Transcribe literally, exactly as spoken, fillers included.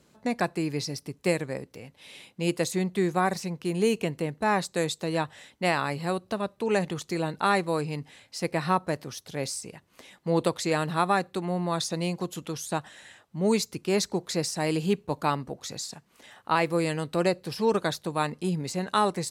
negatiivisesti terveyteen. Niitä syntyy varsinkin liikenteen päästöistä ja ne aiheuttavat tulehdustilan aivoihin sekä hapetusstressiä. Muutoksia on havaittu muun muassa niin kutsutussa muistikeskuksessa eli hippokampuksessa. Aivojen on todettu surkastuvan ihmisen altistumisesta